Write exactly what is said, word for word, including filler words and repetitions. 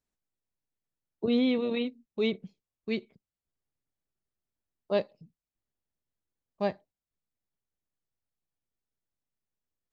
Oui, oui, oui, oui, oui, ouais, ouais.